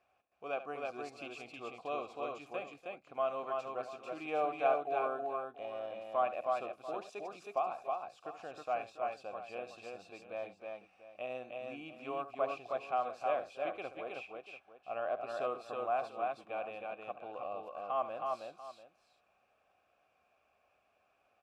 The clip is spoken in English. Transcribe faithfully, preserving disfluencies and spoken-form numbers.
Well, that brings, well, that brings this teaching to a close. What did you think? think? Come on over Come on to restitutio dot org and find episode four sixty-five, Scripture and Science Part seven, Genesis and the Big Bang, and leave your questions and comments there. Speaking of which, on our episode from last week, we got in a couple of comments.